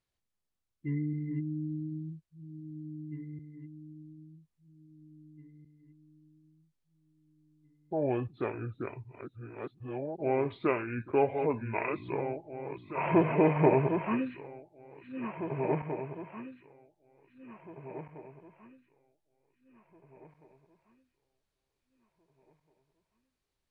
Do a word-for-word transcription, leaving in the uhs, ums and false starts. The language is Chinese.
让我想一想，我想一个很难的，我想。